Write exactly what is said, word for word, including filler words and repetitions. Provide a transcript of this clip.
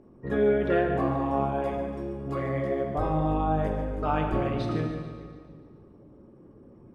Good am I, whereby thy grace to